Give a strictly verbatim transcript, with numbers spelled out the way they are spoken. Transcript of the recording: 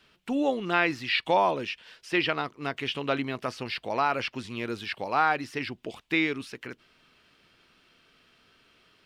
atuam nas escolas, seja na, na questão da alimentação escolar, as cozinheiras escolares, seja o porteiro, o secretário,